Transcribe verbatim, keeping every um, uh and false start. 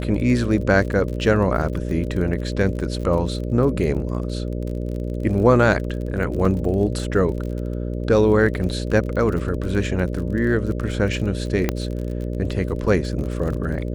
can easily back up general apathy to an extent that spells no game loss. In one act, and at one bold stroke, Delaware can step out of her position at the rear of the procession of states and take a place in the front rank.